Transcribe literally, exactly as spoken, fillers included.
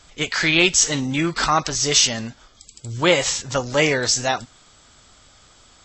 it creates a new composition with the layers that